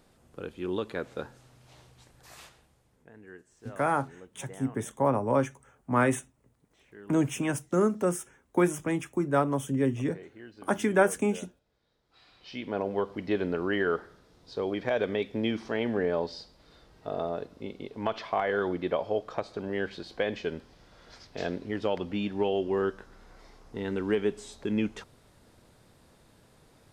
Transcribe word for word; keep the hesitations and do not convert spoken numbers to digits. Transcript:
But if you look at the fender itself, cá, tinha que ir para a escola, lógico, mas não tinha tantas coisas para a gente cuidar do nosso dia a dia, atividades que a gente... sheet metal work we did in the rear. So we've had to make new frame rails uh, much higher. We did a whole custom rear suspension. And here's all the bead roll work and the rivets, the new